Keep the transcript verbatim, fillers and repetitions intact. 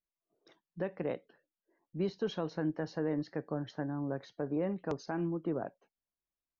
Decret: vistos els antecedents que consten en l'expedient que els han motivat.